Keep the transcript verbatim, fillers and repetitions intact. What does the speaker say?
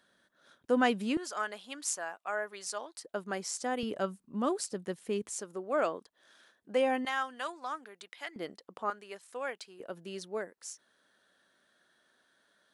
Though my views on ahimsa are a result of my study of most of the faiths of the world, they are now no longer dependent upon the authority of these works.